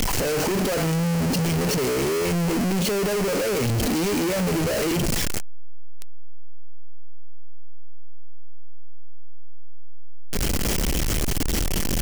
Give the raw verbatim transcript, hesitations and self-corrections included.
ờ, cuối tuần thì mình có thể mình đi chơi đâu được ấy, ý, ý em là như vậy.